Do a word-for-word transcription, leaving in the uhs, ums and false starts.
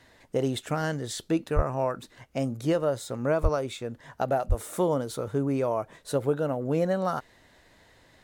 that he's trying to speak to our hearts and give us some revelation about the fullness of who we are. So if we're going to win in life,